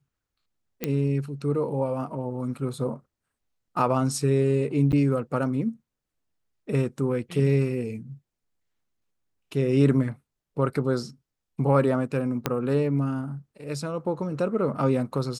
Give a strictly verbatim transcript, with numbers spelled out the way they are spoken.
eh, futuro o, ava- o incluso avance individual para mí, eh, tuve que, que irme porque pues me podría meter en un problema. Eso no lo puedo comentar, pero habían cosas